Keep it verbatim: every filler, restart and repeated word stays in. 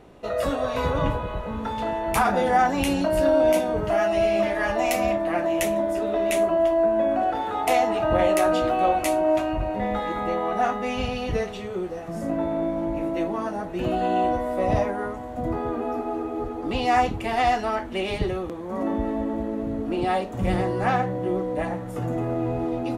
I'll be running to you, running, running, running to you. Anywhere that you go to, if they wanna be the Judas, if they wanna be the Pharaoh, me I cannot lay low, me I cannot do that.